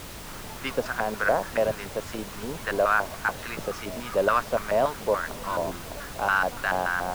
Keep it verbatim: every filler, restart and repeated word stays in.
dito sa Canberra, meron din sa Sydney, dalawa, actually sa Sydney, dalawa sa Melbourne. Oh. At uh,